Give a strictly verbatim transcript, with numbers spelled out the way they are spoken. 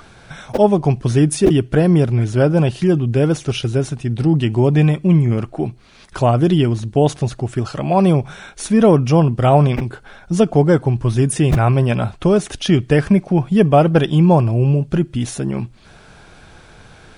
Ova kompozicija je premijerno izvedena hiljadu devetsto šezdeset druge. godine u Njujorku. Klavir je uz Bostonsku filharmoniju svirao John Browning, za koga je kompozicija i namenjena, to jest čiju tehniku je Barber imao na umu pri pisanju.